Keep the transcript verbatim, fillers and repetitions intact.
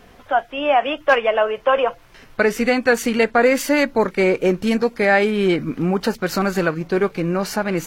A ti, a Víctor y al auditorio. Presidenta, si le parece, porque entiendo que hay muchas personas del auditorio que no saben